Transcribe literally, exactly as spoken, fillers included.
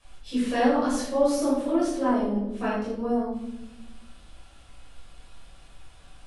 He fell as for some forest lion fighting well.